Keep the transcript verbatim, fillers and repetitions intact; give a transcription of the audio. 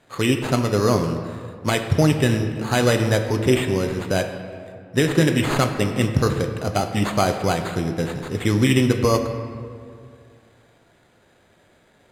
create some of their own. My point in highlighting that quotation was is that there's going to be something imperfect about these five flags for your business. If you're reading the book,